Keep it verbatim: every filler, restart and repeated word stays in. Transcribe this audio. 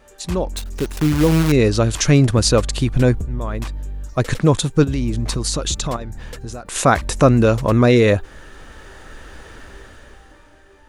It's not that through long years I have trained myself to keep an open mind. I could not have believed until such time as that fact thunder on my ear.